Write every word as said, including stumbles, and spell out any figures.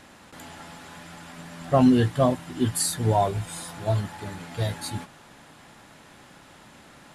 From atop its walls one can catch it.